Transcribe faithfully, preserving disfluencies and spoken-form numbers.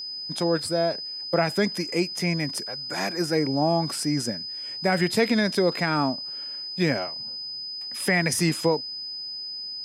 towards that. But I think the eighteen and two, that is a long season. Now, if you're taking into account, you know, fantasy football,